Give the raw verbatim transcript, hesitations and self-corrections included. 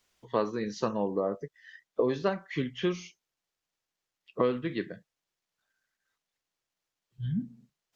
fazla insan oldu artık. O yüzden kültür öldü gibi. Hı?